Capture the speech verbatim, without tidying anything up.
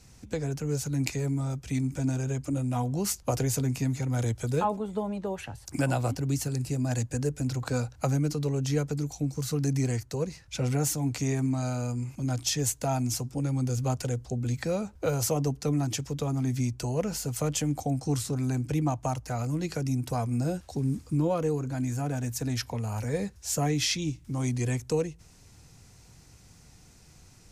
pe care trebuie să le încheiem prin P N R R până în august. Va trebui să le încheiem chiar mai repede. august două mii douăzeci și șase. Da, okay. Va trebui să le încheiem mai repede pentru că avem metodologia pentru concursul de directori și aș vrea să o încheiem în acest an, să o punem în dezbatere publică, să o adoptăm la începutul anului viitor, să facem concursurile în prima parte a anului, ca din toamnă, cu noua reorganizare a rețelei școlare, să ai și noi directori